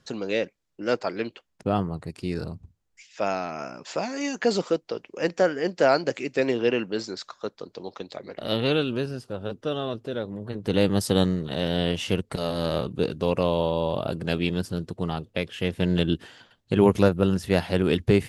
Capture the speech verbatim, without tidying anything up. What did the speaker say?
المجال اللي انا اتعلمته. فاهمك اكيد اه. ف فهي كذا خطة. انت انت عندك ايه تاني غير البيزنس كخطة انت ممكن تعملها؟ غير البيزنس كخطة، انا قلت لك ممكن تلاقي مثلا آه، شركة بإدارة أجنبي مثلا تكون عاجباك، شايف ان الورك لايف بالانس فيها حلو، البي